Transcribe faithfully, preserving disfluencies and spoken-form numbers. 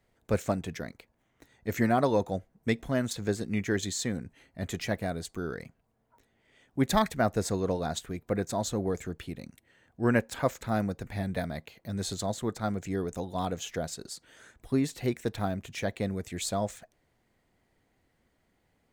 but fun to drink. If you're not a local, make plans to visit New Jersey soon and to check out his brewery. We talked about this a little last week, but it's also worth repeating. We're in a tough time with the pandemic, and this is also a time of year with a lot of stresses. Please take the time to check in with yourself